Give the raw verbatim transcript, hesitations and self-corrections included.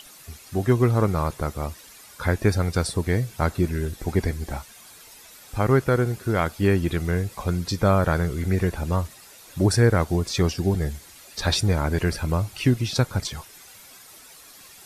목욕을 하러 나왔다가 갈대상자 속에 아기를 보게 됩니다. 바로에 따른 그 아기의 이름을 건지다라는 의미를 담아 모세라고 지어주고는 자신의 아들을 삼아 키우기 시작하지요.